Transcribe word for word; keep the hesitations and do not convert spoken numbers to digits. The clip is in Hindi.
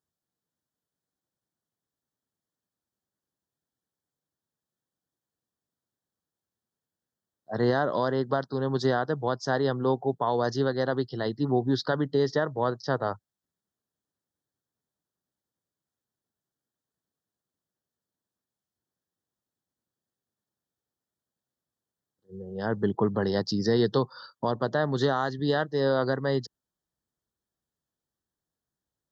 अरे यार, और एक बार तूने, मुझे याद है, बहुत सारी हम लोगों को पाव भाजी वगैरह भी खिलाई थी, वो भी, उसका भी टेस्ट यार बहुत अच्छा था। नहीं यार, बिल्कुल बढ़िया चीज है ये तो। और पता है मुझे आज भी यार, ते- अगर मैं